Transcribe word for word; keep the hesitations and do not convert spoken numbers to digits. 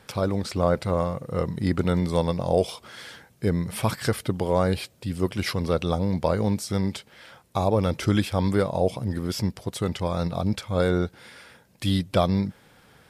Abteilungsleiter-Ebenen, sondern auch im Fachkräftebereich, die wirklich schon seit langem bei uns sind. Aber natürlich haben wir auch einen gewissen prozentualen Anteil, die dann